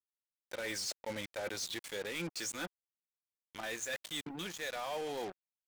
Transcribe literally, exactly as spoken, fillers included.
traz comentários diferentes, né? Mas é que, no geral,